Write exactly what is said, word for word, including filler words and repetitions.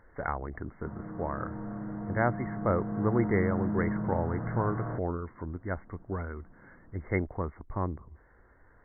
to Allington," said the squire, and as he spoke, Lily Dale and Grace Crawley turned a corner from the Guestwick road and came close upon them.